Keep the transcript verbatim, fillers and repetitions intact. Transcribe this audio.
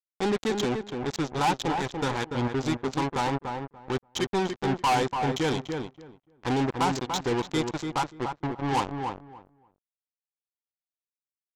In the kitchen, Missus Latch and Esther had been busy for some time with chickens and pies and jelly, and in the passage there was cases packed with food and wine.